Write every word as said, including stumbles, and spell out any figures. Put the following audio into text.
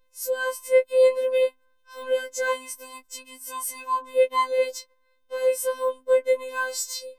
स्वास्थ्य केंद्र में हमरा चालीस तक चिकित्सा सेवा भेटल अछि, ताहि सँ हम बड्ड निराश छी।